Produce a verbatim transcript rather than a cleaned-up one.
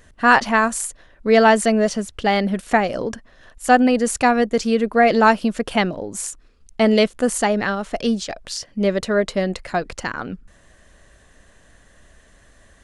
Harthouse, realising that his plan had failed, suddenly discovered that he had a great liking for camels, and left the same hour for Egypt, never to return to Coketown.